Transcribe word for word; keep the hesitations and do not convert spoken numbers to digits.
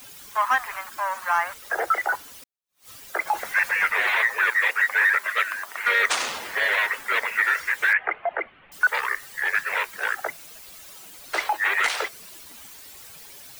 four hundred four right.